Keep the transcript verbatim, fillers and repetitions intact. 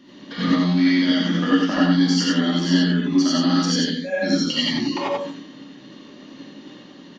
And we have the first Prime Minister, Alexander Bustamante, as a king.